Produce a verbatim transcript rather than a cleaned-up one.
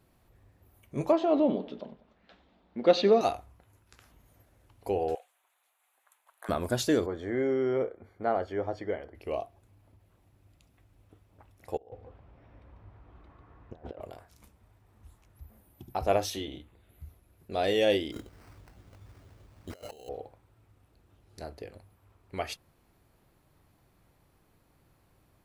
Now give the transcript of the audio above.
昔はどう思ってたの？昔はこうまあ昔というかこうじゅうなな、じゅうはちぐらいの時はこうなんだろうな、新しいまあ エーアイ がこうなんていうのまあ